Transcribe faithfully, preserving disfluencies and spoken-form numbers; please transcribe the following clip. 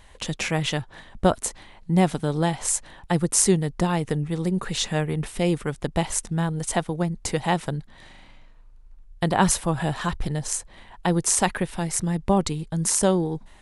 a treasure, but, nevertheless, I would sooner die than relinquish her in favour of the best man that ever went to heaven. And as for her happiness, I would sacrifice my body and soul.